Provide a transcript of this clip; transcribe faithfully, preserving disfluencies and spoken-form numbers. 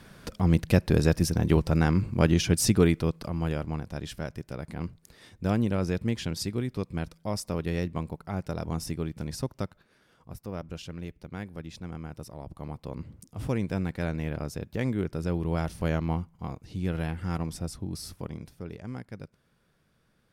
amit kétezer-tizenegy óta nem, vagyis hogy szigorított a magyar monetáris feltételeken. De annyira azért mégsem szigorított, mert azt, ahogy a jegybankok általában szigorítani szoktak, az továbbra sem lépte meg, vagyis nem emelt az alapkamaton. A forint ennek ellenére azért gyengült, az euró árfolyama a hírre háromszázhúsz forint fölé emelkedett,